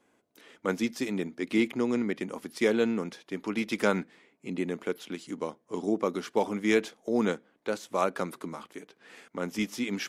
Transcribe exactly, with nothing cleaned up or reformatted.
Man sieht sie in den Begegnungen mit den Offiziellen und den Politikern, in denen plötzlich über Europa gesprochen wird, ohne dass Wahlkampf gemacht wird. Man sieht sie im